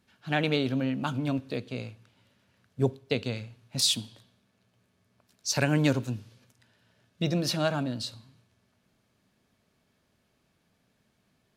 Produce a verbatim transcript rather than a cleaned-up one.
하나님의 이름을 망령되게 욕되게 했습니다. 사랑하는 여러분, 믿음 생활하면서